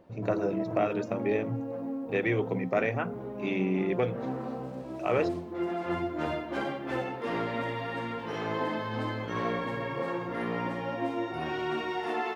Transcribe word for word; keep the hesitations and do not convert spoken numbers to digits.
en casa de mis padres también. Eh, vivo con mi pareja y bueno, a veces...